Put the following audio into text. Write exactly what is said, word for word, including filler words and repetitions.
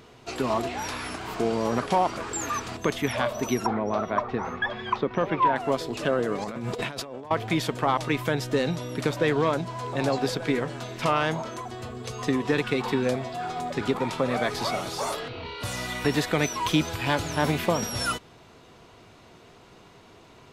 dog for an apartment, but you have to give them a lot of activity. So a perfect Jack Russell Terrier owner has a large piece of property fenced in because they run and they'll disappear. Time to dedicate to them, to give them plenty of exercise. They're just going to keep ha having fun.